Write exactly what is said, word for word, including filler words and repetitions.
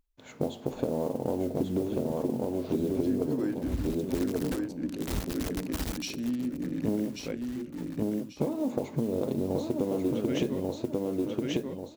Je pense pour faire un, un bon composé, un, un bon composé. Il va expliquer les franchement, il a lancé pas mal de trucs. Il a lancé pas mal de trucs.